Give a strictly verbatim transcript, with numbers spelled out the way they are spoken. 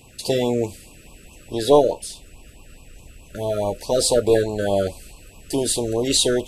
interesting results. Uh, plus, I've been uh, doing some research